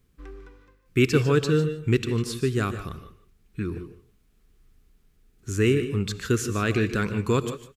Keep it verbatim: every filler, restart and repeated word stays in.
Bete heute mit uns für Japan. Lu. See und Chris Weigel danken Gott